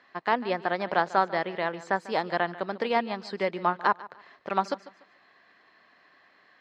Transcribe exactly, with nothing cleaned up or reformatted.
Akan diantaranya berasal dari realisasi anggaran kementerian yang sudah di markup, termasuk